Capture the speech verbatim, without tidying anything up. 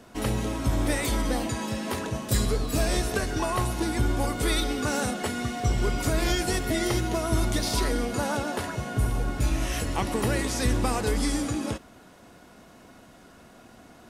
I'm crazy about you.